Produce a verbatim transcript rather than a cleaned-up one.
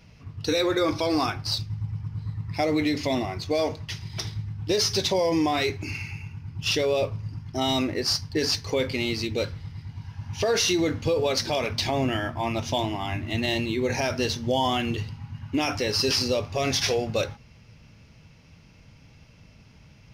Today we're doing phone lines. How do we do phone lines? Well, this tutorial might show up. Um, it's it's quick and easy, but first you would put what's called a toner on the phone line, and then you would have this wand. Not this. This is a punch tool, but